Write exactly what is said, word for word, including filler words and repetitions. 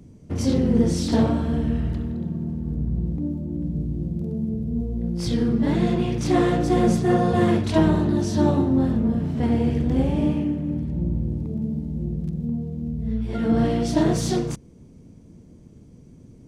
To the start. Too many times has the light drawn us home when we're failing. It wears us